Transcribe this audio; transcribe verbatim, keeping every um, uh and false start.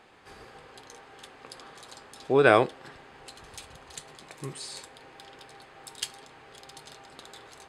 Pull it out. Oops.